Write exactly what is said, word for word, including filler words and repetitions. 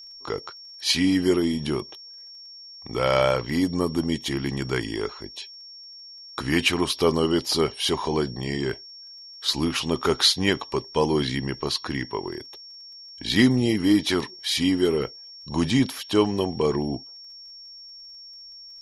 как, севера идет. Да, видно, до метели не доехать. К вечеру становится все холоднее. Слышно, как снег под полозьями поскрипывает. Зимний ветер севера гудит в темном бару.